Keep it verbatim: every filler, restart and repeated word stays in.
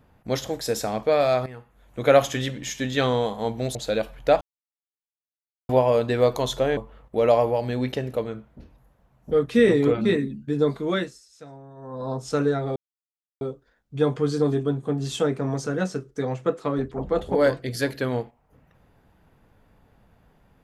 Moi, je trouve que ça sert un peu à rien. Donc alors, je te dis, je te dis un, un bon salaire plus tard. Avoir euh, des vacances quand même. Ou alors avoir mes week-ends quand même. Ok, Donc, ok. euh, Mais donc, ouais, c'est un, un salaire euh, bien posé dans des bonnes conditions avec un bon salaire, ça te dérange pas de travailler pour le patron, ouais, quoi. exactement.